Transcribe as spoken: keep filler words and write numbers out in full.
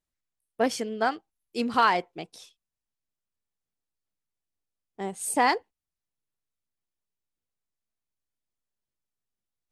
başından imha etmek. Evet, sen?